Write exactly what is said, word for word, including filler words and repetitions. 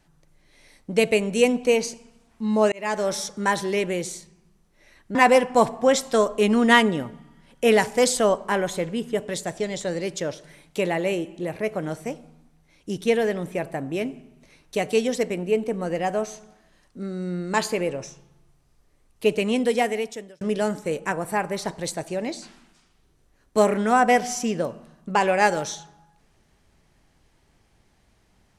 de pendientes moderados más leves, van a haber pospuesto en un año el acceso a los servicios, prestaciones o derechos que la ley les reconoce. Y quiero denunciar también que aquellos dependientes moderados mmm, más severos, que teniendo ya derecho en dos mil once a gozar de esas prestaciones, por no haber sido valorados